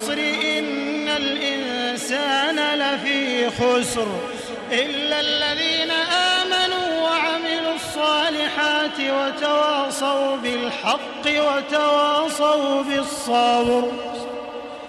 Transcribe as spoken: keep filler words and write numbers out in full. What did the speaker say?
إن الإنسان لفي خسر إلا الذين آمنوا وعملوا الصالحات وتواصوا بالحق وتواصوا بالصبر.